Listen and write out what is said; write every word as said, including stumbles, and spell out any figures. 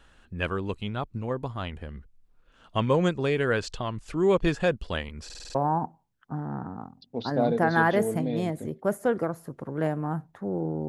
never looking up nor behind him. A moment later, as Tom threw up his headplanes, può uh, allontanare sei mesi. Questo è il grosso problema. Tu